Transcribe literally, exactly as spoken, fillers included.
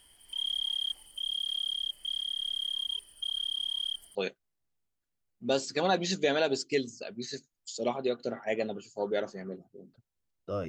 طيب، بس كمان ابي يوسف بيعملها بسكيلز. ابي يوسف الصراحه دي اكتر حاجه انا بشوفها هو بيعرف يعملها. طيب